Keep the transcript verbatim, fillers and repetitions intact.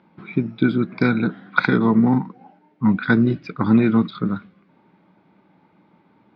Puis deux autels pré-romans en granit ornés d'entrelacs.